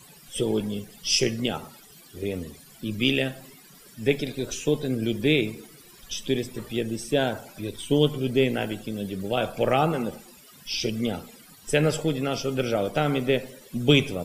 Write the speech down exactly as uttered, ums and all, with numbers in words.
сьогодні щодня гине. І біля декількох сотень людей, чотириста п'ятдесят - п'ятсот людей навіть іноді буває, поранених щодня. Це на сході нашої держави. Там іде битва.